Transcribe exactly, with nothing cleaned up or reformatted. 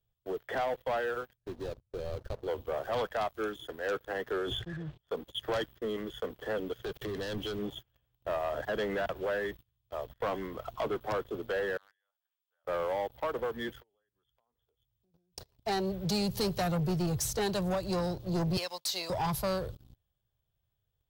with CAL FIRE to get uh, a couple of uh, helicopters, some air tankers, mm-hmm. some strike teams, some ten to fifteen engines uh, heading that way uh, from other parts of the Bay Area that are all part of our mutual aid response system. And do you think that'll be the extent of what you'll you'll be able to offer?